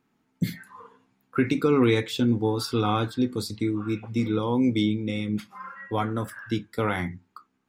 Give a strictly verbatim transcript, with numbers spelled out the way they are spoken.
Critical reaction was largely positive, with the long being named one of the Kerrang!